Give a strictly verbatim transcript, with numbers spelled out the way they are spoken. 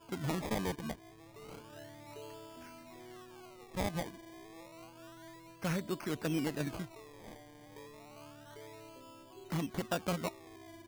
คุณหายคอเลยกันนะPapa, kahit ko cute ang inadal ko. Ang patatalok.